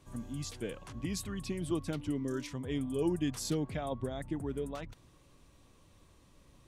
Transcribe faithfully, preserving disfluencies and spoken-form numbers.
from Eastvale. These three teams will attempt to emerge from a loaded SoCal bracket where they're likely